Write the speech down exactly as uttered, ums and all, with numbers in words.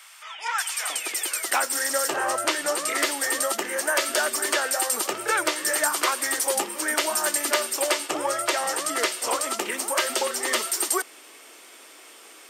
Cause we no laugh, we no kill, we no play, neither green along. Then we lay a huggy, but we want in a sound boy can't hear. So him king for him but him.